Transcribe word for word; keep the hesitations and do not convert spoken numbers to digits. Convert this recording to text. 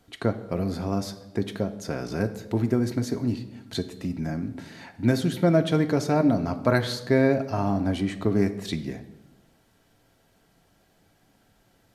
rozhlas tečka cé zet. Povídali jsme si o nich před týdnem. Dnes už jsme načali kasárna na Pražské a na Žižkově třídě.